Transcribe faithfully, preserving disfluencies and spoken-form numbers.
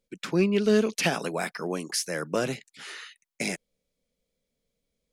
between your little tallywhacker winks there, buddy. And